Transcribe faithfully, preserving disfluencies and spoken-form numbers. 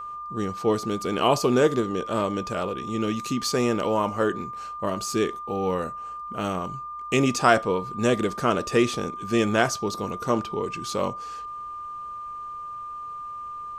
reinforcements, and also negative uh, mentality. You know, you keep saying, oh, I'm hurting or I'm sick or um, any type of negative connotation, then that's what's going to come towards you. So